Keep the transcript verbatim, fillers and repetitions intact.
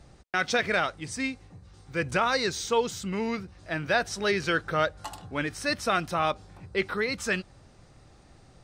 Now check it out. You see, the die is so smooth, and that's laser cut. When it sits on top, it creates an